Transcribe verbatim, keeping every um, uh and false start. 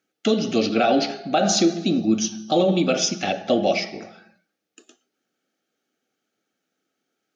Tots dos graus van ser obtinguts a la Universitat del Bòsfor.